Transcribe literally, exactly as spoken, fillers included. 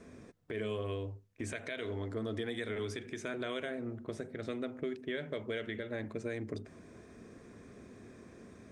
Pero quizás, claro, como que uno tiene que reducir quizás la hora en cosas que no son tan productivas para poder aplicarlas en cosas importantes.